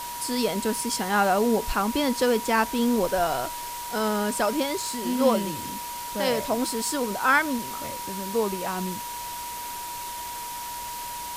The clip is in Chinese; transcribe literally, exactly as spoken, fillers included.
之言就是想要来问我旁边的这位嘉宾，我的呃小天使洛里，他也同时是我们的 Army 嘛，对，就是洛里 Army。